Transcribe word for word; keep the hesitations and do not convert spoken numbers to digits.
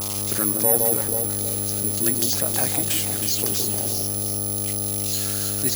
that are involved with that, linked to that package, and install them all.